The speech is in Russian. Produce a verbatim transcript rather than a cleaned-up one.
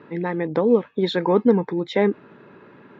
нами доллар ежегодно мы получаем